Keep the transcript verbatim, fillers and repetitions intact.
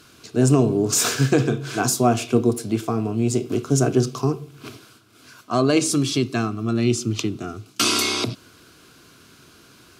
There's no rules. That's why I struggle to define my music, because I just can't. I'll lay some shit down. I'm gonna lay some shit down.